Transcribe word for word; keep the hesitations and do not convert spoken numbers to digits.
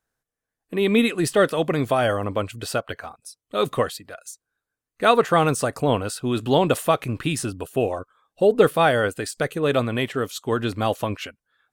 And he immediately starts opening fire on a bunch of Decepticons. Of course he does. Galvatron and Cyclonus, who was blown to fucking pieces before, hold their fire as they speculate on the nature of Scourge's malfunction.